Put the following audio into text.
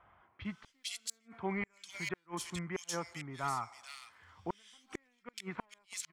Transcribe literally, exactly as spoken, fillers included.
빛자는 동일한 주제로 준비하였습니다. 오늘 함께 읽은 이사야서